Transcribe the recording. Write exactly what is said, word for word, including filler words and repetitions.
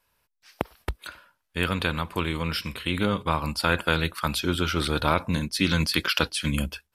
Während der Napoleonischen Kriege waren zeitweilig französische Soldaten in Zielenzig stationiert.